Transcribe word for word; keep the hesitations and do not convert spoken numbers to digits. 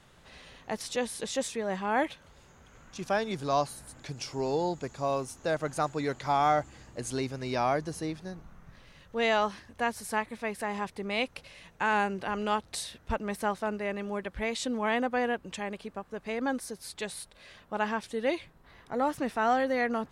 It's just it's just really hard. Do you find you've lost control because there, for example, your car is leaving the yard this evening? Well, that's a sacrifice I have to make, and I'm not putting myself under any more depression, worrying about it and trying to keep up the payments. It's just what I have to do. I lost my father there not